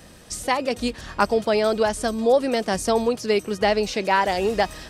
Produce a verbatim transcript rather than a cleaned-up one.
segue aqui acompanhando essa movimentação. Muitos veículos devem chegar ainda